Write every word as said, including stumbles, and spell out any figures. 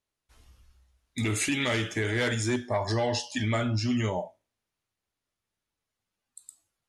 Le film a été réalisé par George Tillman Junior